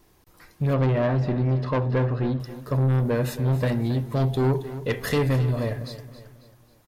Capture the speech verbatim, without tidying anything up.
Noréaz est limitrophe d'Avry, Corminboeuf, Montagny, Pontault et Pré-Vergnoreaz.